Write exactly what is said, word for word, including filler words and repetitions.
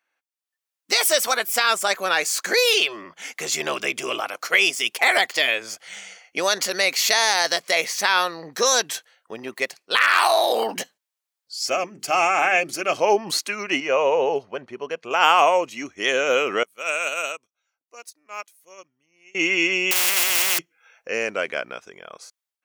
This is what it sounds like when I scream, because you know they do a lot of crazy characters. You want to make sure that they sound good when you get loud. Sometimes in a home studio, when people get loud, you hear reverb, but not for me. And I got nothing else.